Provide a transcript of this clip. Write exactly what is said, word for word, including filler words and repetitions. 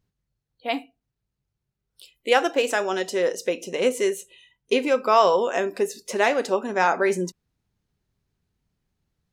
Okay. The other piece I wanted to speak to this is if your goal, and because today we're talking about reasons